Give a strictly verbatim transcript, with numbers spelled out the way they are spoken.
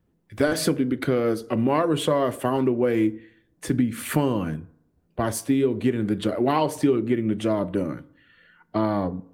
That's simply because Ahmad Rashad found a way to be fun by still getting the job, while still getting the job done. Um,